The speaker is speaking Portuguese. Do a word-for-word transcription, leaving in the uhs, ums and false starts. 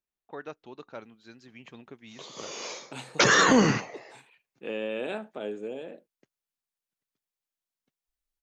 corda toda, cara, no duzentos e vinte, eu nunca vi isso, cara. É, rapaz, é...